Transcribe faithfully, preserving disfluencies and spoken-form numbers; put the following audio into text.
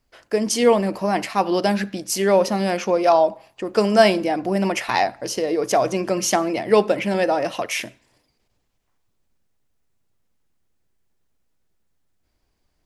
跟鸡肉那个口感差不多，但是比鸡肉相对来说要就是更嫩一点，不会那么柴，而且有嚼劲，更香一点。肉本身的味道也好吃。